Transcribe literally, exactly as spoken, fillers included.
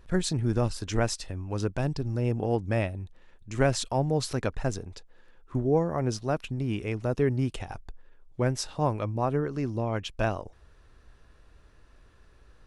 The person who thus addressed him was a bent and lame old man, dressed almost like a peasant, who wore on his left knee a leather kneecap, whence hung a moderately large bell.